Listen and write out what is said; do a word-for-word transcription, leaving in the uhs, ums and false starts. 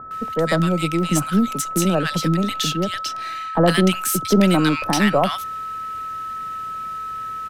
Ich wäre bei mir gewesen, noch hinzuziehen, weil ich habe in Linz studiert. Allerdings, ich bin in einem kleinen Dorf.